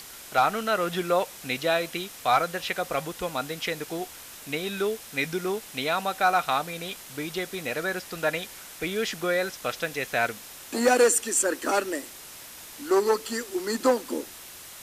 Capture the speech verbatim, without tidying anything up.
రానున్న రోజుల్లో నిజాయితీ, పారదర్శక ప్రభుత్వం అందించేందుకు నీళ్లు, నిధులు, నియామకాల హామీని బీజేపీ నెరవేరుస్తుందని పీయూష్ గోయల్ స్పష్టం చేశారు। टीआरएस की सरकार ने लोगों की उम्मीदों को